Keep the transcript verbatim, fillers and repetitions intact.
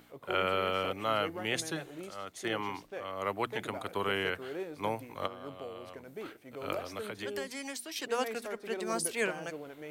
на месте тем работникам, которые, ну, находились. Это отдельный случай, да, который продемонстрирован